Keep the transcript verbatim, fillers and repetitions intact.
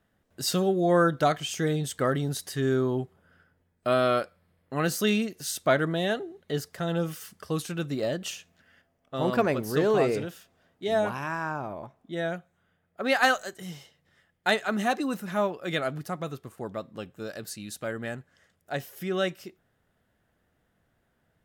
Civil War, Doctor Strange, Guardians two. Uh, honestly, Spider-Man is kind of closer to the edge. Um, Homecoming, but still really? Positive. Yeah. Wow. Yeah. I mean, I, I, I'm happy with how, again, we talked about this before, about like the M C U Spider-Man. I feel like